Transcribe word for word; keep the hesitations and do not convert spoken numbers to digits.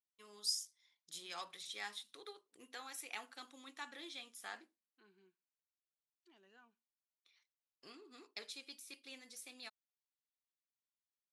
de obras de arte, tudo. Então, assim, é um campo muito abrangente, sabe? Uhum. É legal. Uhum. Eu tive disciplina de semiótica.